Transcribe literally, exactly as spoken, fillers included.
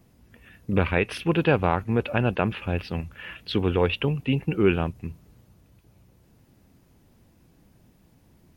Beheizt wurde der Wagen mit einer Dampfheizung, zur Beleuchtung dienten Öllampen.